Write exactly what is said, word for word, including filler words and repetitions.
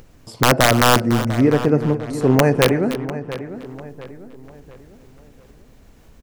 سمعت عنها، دي جزيرة كده في نص المايه تقريبا.